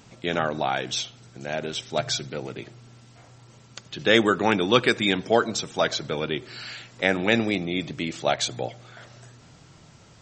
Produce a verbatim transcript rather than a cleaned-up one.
in our lives, and that is flexibility. Today we're going to look at the importance of flexibility and when we need to be flexible.